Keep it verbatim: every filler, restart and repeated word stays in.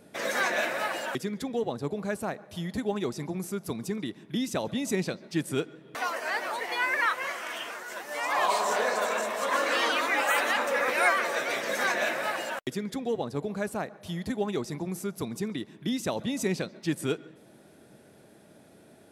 北京中国网球公开赛体育推广有限公司总经理李小斌先生致辞。有人从边上。北京中国网球公开赛体育推广有限公司总经理李小斌先生致辞。